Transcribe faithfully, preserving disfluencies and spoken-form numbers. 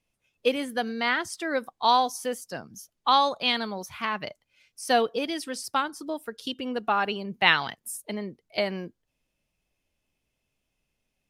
It is the master of all systems. All animals have it. So it is responsible for keeping the body in balance. And, and